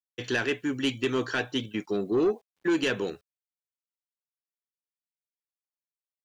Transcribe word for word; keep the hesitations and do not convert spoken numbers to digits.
avec la République démocratique du Congo et le Gabon.